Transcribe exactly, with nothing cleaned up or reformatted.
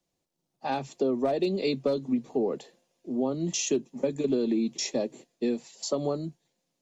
After writing a bug report, one should regularly check if someone